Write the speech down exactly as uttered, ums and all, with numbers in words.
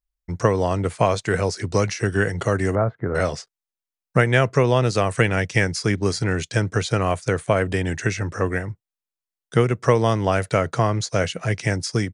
and Prolon to foster healthy blood sugar and cardiovascular health. Right now, Prolon is offering I Can't Sleep listeners ten percent off their five-day nutrition program. Go to prolonlife.com slash I can't sleep.